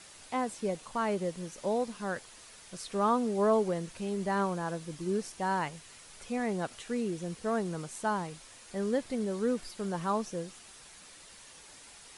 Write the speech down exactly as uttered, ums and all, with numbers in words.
As he had quieted his old heart, a strong whirlwind came down out of the blue sky, tearing up trees and throwing them aside, and lifting the roofs from the houses.